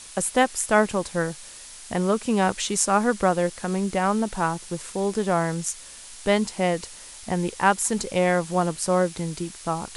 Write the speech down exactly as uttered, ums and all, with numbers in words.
A step startled her, and looking up she saw her brother coming down the path with folded arms, bent head, and the absent air of one absorbed in deep thought.